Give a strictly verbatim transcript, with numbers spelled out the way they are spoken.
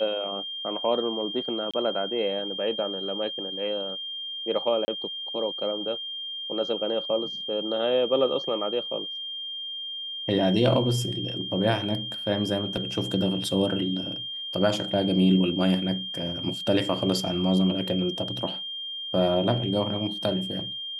عن حوار المالديف إنها بلد عادية، يعني بعيد عن الأماكن اللي هي بيروحوها لعيبة الكورة والكلام ده والناس الغنية خالص، إنها هي بلد أصلا عادية خالص. هي عادية اه بس ال- الطبيعة هناك فاهم زي ما انت بتشوف كده في الصور ال- الطبيعة شكلها جميل والمياه هناك مختلفة خالص عن معظم الأماكن اللي انت بتروحها. فلا الجو هناك مختلف يعني.